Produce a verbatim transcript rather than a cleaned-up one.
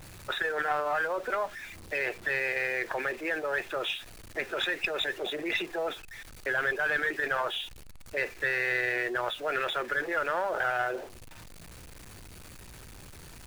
de un lado al otro, este, cometiendo estos estos hechos, estos ilícitos que lamentablemente nos este nos bueno nos sorprendió, ¿no? A,